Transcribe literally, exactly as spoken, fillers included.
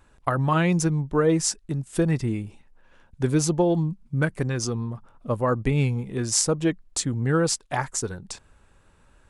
Our minds embrace infinity. The visible mechanism of our being is subject to merest accident.